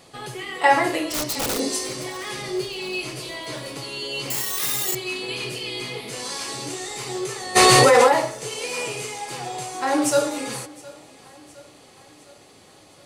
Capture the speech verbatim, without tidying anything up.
Everything just changed. Wait, what? I'm so confused.